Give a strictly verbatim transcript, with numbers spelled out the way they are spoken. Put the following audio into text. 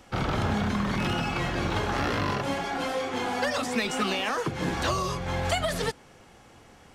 There are no snakes in there.